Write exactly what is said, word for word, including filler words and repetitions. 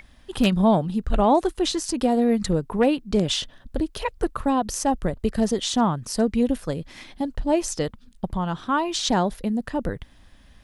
He came home. He put all the fishes together into a great dish, but he kept the crab separate because it shone so beautifully, and placed it upon a high shelf in the cupboard.